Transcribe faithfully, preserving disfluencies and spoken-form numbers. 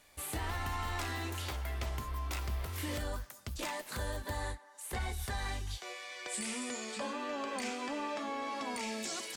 cinq, Flo quatre-vingt-seize cinq.